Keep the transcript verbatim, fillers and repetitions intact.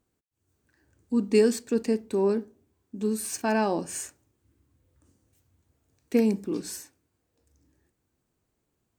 o Deus protetor dos faraós. Templos.